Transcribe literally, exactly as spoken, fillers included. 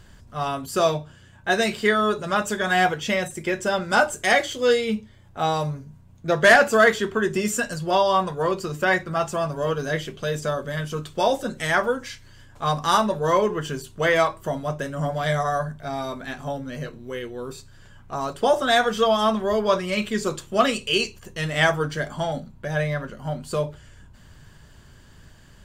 Um, so I think here the Mets are going to have a chance to get to him. Mets actually, um, their bats are actually pretty decent as well on the road. So the fact the Mets are on the road, it actually plays to our advantage. So twelfth in average um, on the road, which is way up from what they normally are. Um, at home, they hit way worse. Uh, twelfth in average, though, on the road, while the Yankees are twenty-eighth in average at home, batting average at home. So